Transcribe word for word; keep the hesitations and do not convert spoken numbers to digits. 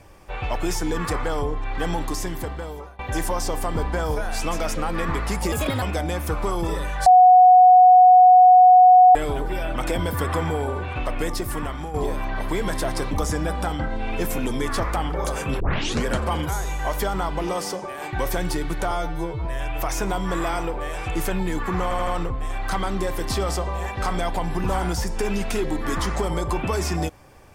Slim Jabel, Nemonko Simfebel. If also from a bell, as long as none in the kick it, I'm gonna never go. Makeme Fegomo, Papeche Funamo, we may chat because in the time, if you may chat them, you're a pam, Ofiana Baloso, Bofanje Butago, Fasena Melalo, if a new Kunono, come and get a chioso, come out on Bulano, Sitani cable, but you can make a boys in the